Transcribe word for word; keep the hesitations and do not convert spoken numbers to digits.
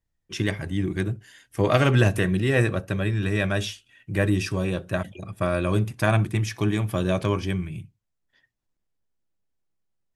تشيلي حديد وكده. فهو اغلب اللي هتعمليه هتبقى التمارين اللي هي مشي جري شويه بتاع. فلو انت فعلا بتمشي كل يوم فده يعتبر جيم يعني.